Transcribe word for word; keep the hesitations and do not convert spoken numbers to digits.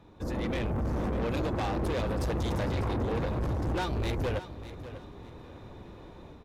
子里面，我能够把最好的成绩展现给国人，让每个人。